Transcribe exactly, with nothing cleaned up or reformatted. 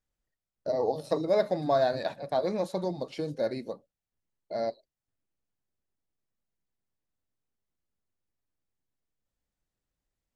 آه، وخلي بالك هم يعني احنا تعادلنا قصادهم ماتشين تقريبا. آه،